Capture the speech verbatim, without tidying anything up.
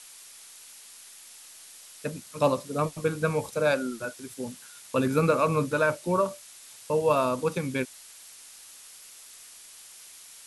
غلط، جراهام بيل ده مخترع التليفون، والكسندر ارنولد ده لاعب كوره. هو جوتنبرج.